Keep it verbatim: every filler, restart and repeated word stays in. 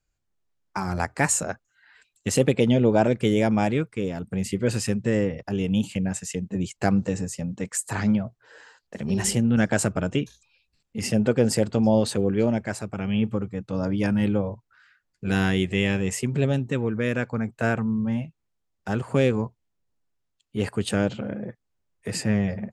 a la casa. Ese pequeño lugar al que llega Mario, que al principio se siente alienígena, se siente distante, se siente extraño, termina Sí, siendo una casa para ti. Y siento que en cierto modo se volvió una casa para mí porque todavía anhelo la idea de simplemente volver a conectarme al juego y escuchar eh, ese,